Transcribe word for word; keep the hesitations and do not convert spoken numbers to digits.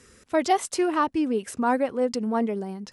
For just two happy weeks, Margaret lived in Wonderland.